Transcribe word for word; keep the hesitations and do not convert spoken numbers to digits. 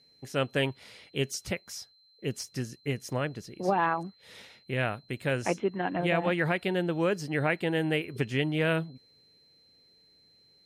something, it's ticks. It's it's Lyme disease. Wow. Yeah, because I did not know. Yeah, that. Well, you're hiking in the woods and you're hiking in the Virginia